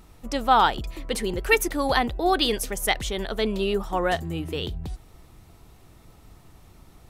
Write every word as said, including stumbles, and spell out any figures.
divide between the critical and audience reception of a new horror movie.